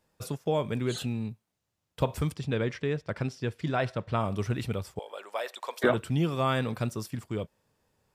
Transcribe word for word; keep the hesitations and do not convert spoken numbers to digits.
so vor, wenn du jetzt ein Top fünfzig in der Welt stehst, da kannst du dir viel leichter planen. So stelle ich mir das vor, weil du weißt, du kommst ja. in alle Turniere rein und kannst das viel früher.